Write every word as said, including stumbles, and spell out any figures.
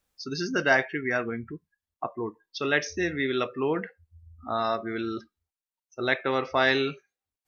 So this is the directory we are going to upload. So let's say we will upload, uh, we will select our file,